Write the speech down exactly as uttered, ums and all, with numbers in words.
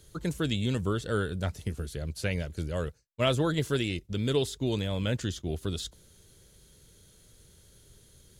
working for the universe, or not the university, I'm saying that because of the article. When I was working for the, the middle school and the elementary school for the school,